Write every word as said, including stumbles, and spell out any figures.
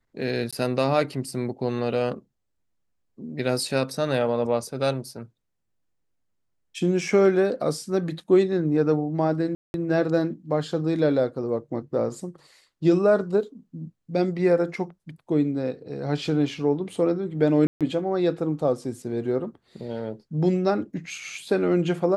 Ee, sen daha hakimsin bu konulara. Biraz şey yapsana ya bana bahseder misin? Şimdi şöyle aslında Bitcoin'in ya da bu madenin nereden başladığıyla alakalı bakmak lazım. Yıllardır ben bir ara çok Bitcoin'le e, haşır neşir oldum. Sonra dedim ki ben oynamayacağım ama yatırım tavsiyesi veriyorum. Evet. Bundan üç sene önce falan